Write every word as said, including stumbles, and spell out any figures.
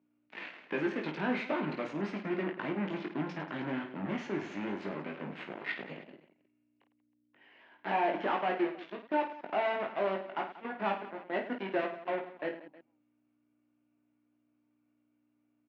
Das ist ja total spannend. Was muss ich mir denn eigentlich unter einer Messeseelsorgerin vorstellen? Äh, ich arbeite in Stuttgart äh, am Flughafen und Messe, die darf auch, wenn